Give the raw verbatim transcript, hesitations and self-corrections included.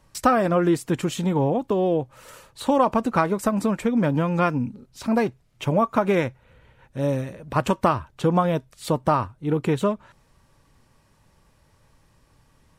스타 애널리스트 출신이고 또 서울 아파트 가격 상승을 최근 몇 년간 상당히 정확하게 에, 맞췄다, 전망했었다 이렇게 해서